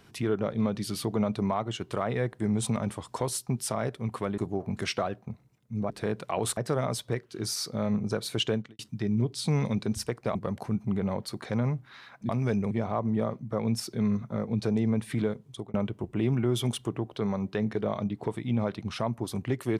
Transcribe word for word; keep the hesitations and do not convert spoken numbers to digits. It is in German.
Tiere da immer dieses sogenannte magische Dreieck. Wir müssen einfach Kosten, Zeit und Qualität gewogen gestalten. Ein weiterer Aspekt ist ähm, selbstverständlich den Nutzen und den Zweck der beim Kunden genau zu kennen. Die Anwendung. Wir haben ja bei uns im äh, Unternehmen viele sogenannte Problemlösungsprodukte. Man denke da an die koffeinhaltigen Shampoos und Liquids.